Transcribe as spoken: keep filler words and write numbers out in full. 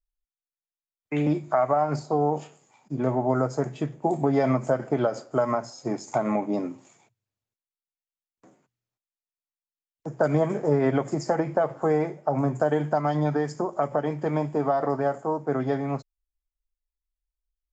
Si avanzo y luego vuelvo a hacer Shift Q, voy a notar que las flamas se están moviendo. También eh, lo que hice ahorita fue aumentar el tamaño de esto. Aparentemente va a rodear todo, pero ya vimos